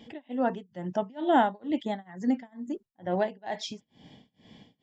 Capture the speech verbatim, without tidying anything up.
فكرة حلوة جدًا. طب يالّا باقول لِك إيه، أنا هاعزمِك عندي، أدوّقِك بقى cheese